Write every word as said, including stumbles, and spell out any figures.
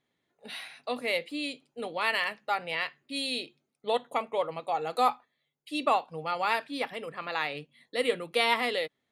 โอเค พี่ หนูว่านะ ตอนเนี้ยพี่ลดความโกรธลงมาก่อน แล้วก็พี่บอกหนูมาว่า พี่อยากให้หนูทำอะไร แล้วเดี๋ยวหนูแก้ให้เลย